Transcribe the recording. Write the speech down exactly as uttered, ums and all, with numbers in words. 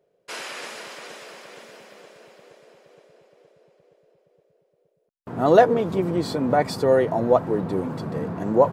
Now let me give you some backstory on what we're doing today and what